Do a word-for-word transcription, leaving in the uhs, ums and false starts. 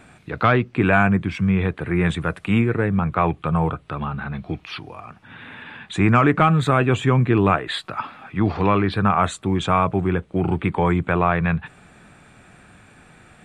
ja kaikki läänitysmiehet riensivät kiireimmän kautta noudattamaan hänen kutsuaan. Siinä oli kansaa jos jonkinlaista. Juhlallisena astui saapuville Kurki Koipelainen,